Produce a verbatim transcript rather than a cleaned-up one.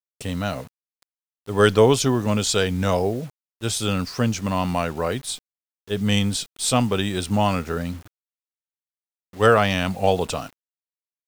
came out. There were those who were going to say, no, this is an infringement on my rights. It means somebody is monitoring where I am all the time.